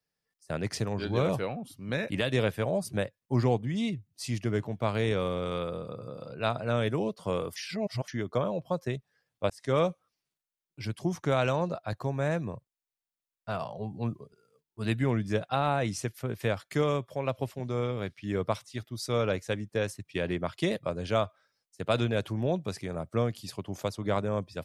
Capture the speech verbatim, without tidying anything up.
C'est un excellent il joueur. A des références, mais... Il a des références, mais aujourd'hui, si je devais comparer euh, l'un et l'autre, je suis quand même emprunté. Parce que je trouve que Haaland a quand même... Alors, on, on, au début, on lui disait « Ah, il sait faire que prendre la profondeur et puis euh, partir tout seul avec sa vitesse et puis aller marquer. » Ben déjà, c'est pas donné à tout le monde parce qu'il y en a plein qui se retrouvent face au gardien puis savent